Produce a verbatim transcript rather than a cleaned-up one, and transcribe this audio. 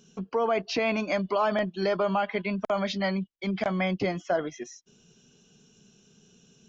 to provide training, employment, labor market information and income maintenance services.